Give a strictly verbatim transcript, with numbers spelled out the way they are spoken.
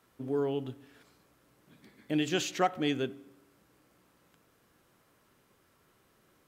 world. And it just struck me that